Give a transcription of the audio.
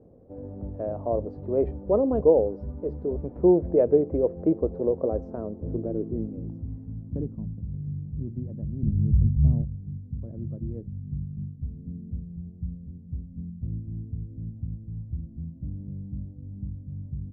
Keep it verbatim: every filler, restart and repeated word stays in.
uh, horrible situation. One of my goals is to improve the ability of people to localize sound through better hearing aids. Teleconferencing. You'll be at that meeting, you can tell where everybody is.